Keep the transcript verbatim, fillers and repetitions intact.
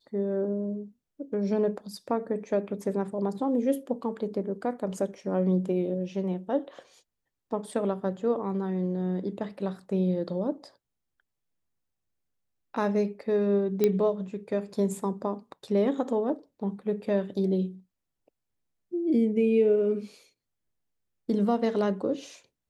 que je ne pense pas que tu as toutes ces informations, mais juste pour compléter le cas, comme ça tu as une idée euh, générale. Donc sur la radio, on a une euh, hyper clarté euh, droite avec euh, des bords du cœur qui ne sont pas clairs à droite. Donc le cœur, il est, il est, euh, il va vers la gauche.